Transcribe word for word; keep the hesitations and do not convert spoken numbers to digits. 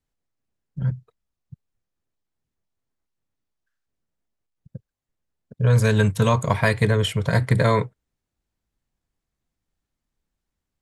تقريبا زي الانطلاق او حاجه كده، مش متاكد أوي.